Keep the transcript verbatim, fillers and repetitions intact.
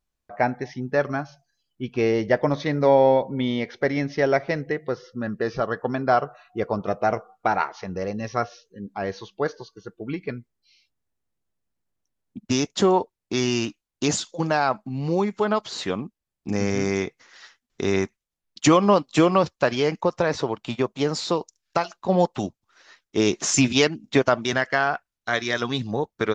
vacantes internas y que ya conociendo mi experiencia la gente, pues me empieza a recomendar y a contratar para ascender en esas, en- a esos puestos que se publiquen. De hecho, eh, es una muy buena opción. Ujú, Eh, eh, yo no, yo no estaría en contra de eso porque yo pienso tal como tú. Eh, si bien yo también acá haría lo mismo, pero